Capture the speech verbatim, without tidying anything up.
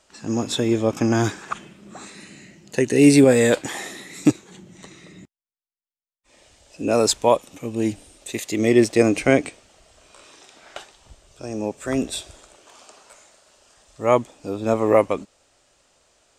So I might see if I can uh, take the easy way out. It's another spot, probably fifty metres down the track. Plenty more prints. Rub, there was another rub up.